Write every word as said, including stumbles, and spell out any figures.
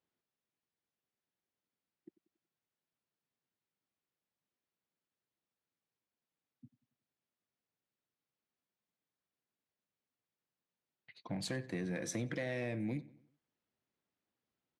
Com certeza. É, sempre é muito.